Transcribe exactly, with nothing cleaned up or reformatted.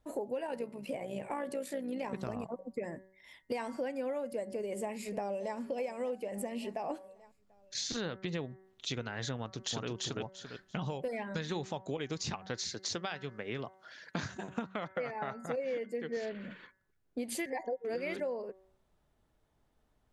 火锅料就不便宜。二就是你两盒牛对的，肉卷，两盒牛肉卷就得三十刀了，两盒羊肉卷三十刀。是，并且我们几个男生嘛，都吃的又多，然后对呀，那肉放锅里都抢着吃，吃慢就没了。对呀，所以就就是你吃出来的五个肉